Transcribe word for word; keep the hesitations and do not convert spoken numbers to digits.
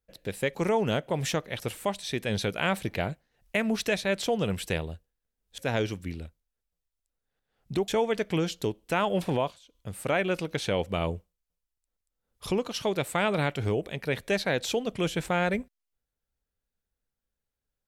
Het perfect corona kwam Jacques echter vast te zitten in Zuid-Afrika en moest Tessa het zonder hem stellen. De huis op wielen. Doch zo werd de klus totaal onverwachts een vrij letterlijke zelfbouw. Gelukkig schoot haar vader haar te hulp en kreeg Tessa het zonder kluservaring